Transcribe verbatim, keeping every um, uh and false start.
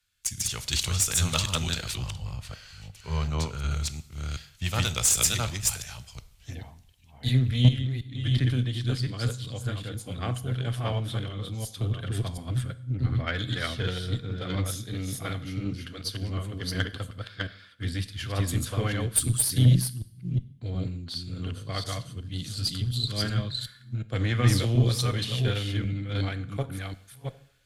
zieht sich auf dich durch. Du hast eine andere Erfahrung. Und, und äh, wie war denn das? Das ja, irgendwie betitelt ich das meistens auch nicht als Nahtoderfahrung, sondern als nur Toderfahrung, weil ich äh, damals in einer bestimmten Situation einfach gemerkt habe, wie sich die schwarzen Feuer auf du siehst und eine Frage ab, wie ist es ihm zu sein. Bei mir war es so, als habe ich ähm, meinen Kopf